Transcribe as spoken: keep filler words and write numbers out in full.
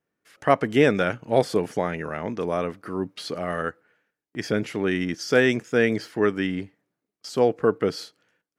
propaganda also flying around. A lot of groups are essentially saying things for the sole purpose